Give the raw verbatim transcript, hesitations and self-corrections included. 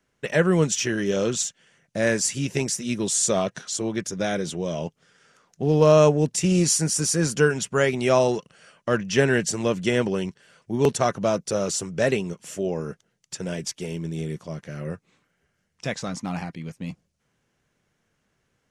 everyone's Cheerios, as he thinks the Eagles suck, so we'll get to that as well. We'll, uh, we'll tease, since this is Dirt and Sprague and y'all are degenerates and love gambling, we will talk about uh, some betting for tonight's game in the eight o'clock hour. Text line's not happy with me.